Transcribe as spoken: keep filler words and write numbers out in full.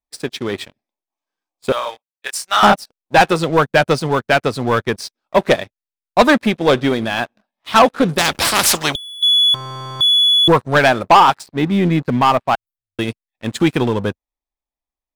situation. So it's not, that doesn't work, that doesn't work, that doesn't work. It's, okay, other people are doing that. How could that possibly work right out of the box? Maybe you need to modify and tweak it a little bit